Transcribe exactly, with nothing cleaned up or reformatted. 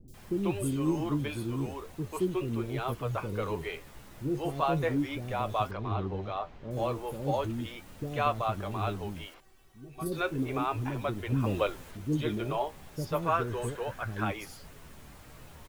تم ضرور بالضرور اس دن دنیا فتح کرو گے۔ وہ فاتح بھی کیا باکمال ہوگا اور وہ فوج بھی کیا باکمال ہوگی۔ مسند امام احمد بن حنبل جلد نو صفحہ دو سو اٹھائیس۔